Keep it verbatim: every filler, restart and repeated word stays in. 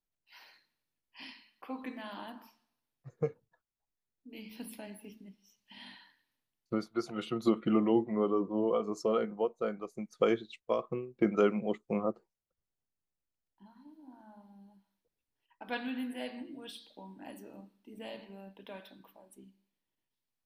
Kognat. Nee, das weiß ich nicht. Das wissen bestimmt so Philologen oder so. Also es soll ein Wort sein, das in zwei Sprachen denselben Ursprung hat. Ah. Aber nur denselben Ursprung, also dieselbe Bedeutung quasi.